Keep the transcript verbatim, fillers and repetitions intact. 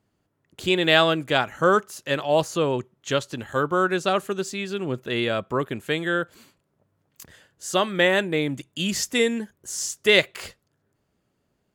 Keenan Allen got hurt, and also Justin Herbert is out for the season with a uh, broken finger. Some man named Easton Stick